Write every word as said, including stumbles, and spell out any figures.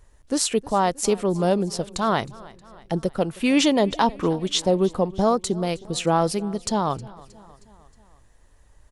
This required several moments of time, and the confusion and uproar which they were compelled to make was rousing the town.